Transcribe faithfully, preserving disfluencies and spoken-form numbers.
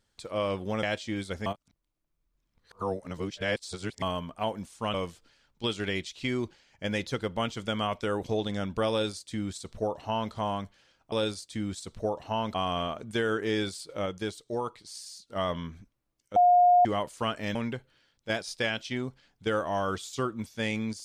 of one of the statues, I think, one of those statues, um, out in front of Blizzard H Q, and they took a bunch of them out there holding umbrellas to support Hong Kong. Umbrellas to support Hong Kong. Uh, there is uh, this orc um, out front and that statue. There are certain things